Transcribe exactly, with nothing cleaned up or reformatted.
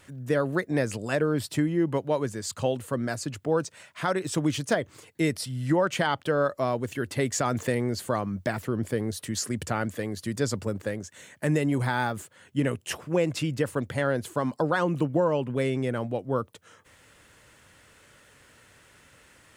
they're written as letters to you, but what was this, culled from message boards? How did, so we should say it's your chapter uh, with your takes on things from bathroom things to sleep time things to discipline things. And then you have, you know, twenty different parents from around the world weighing in on what worked.